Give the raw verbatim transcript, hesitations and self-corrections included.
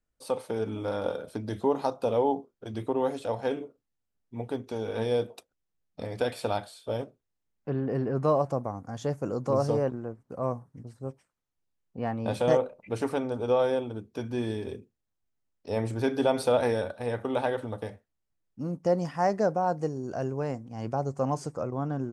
تأثر في ال- في الديكور، حتى لو الديكور وحش او حلو ممكن ت... هي ت- يعني تعكس العكس، فاهم؟ ال الإضاءة طبعا، أنا شايف الإضاءة هي بالظبط. اللي اه بالظبط. يعني عشان تا... أنا بشوف ان الاضاءه هي اللي بتدي، يعني مش بتدي لمسه، لا هي هي كل حاجه في المكان. مم، تاني حاجة بعد الألوان، يعني بعد تناسق ألوان